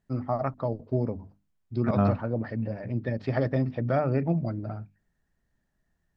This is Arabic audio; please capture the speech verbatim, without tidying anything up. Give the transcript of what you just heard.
حركة وكورة، دول أكتر اه. حاجة بحبها. أنت في حاجة تانية بتحبها غيرهم ولا؟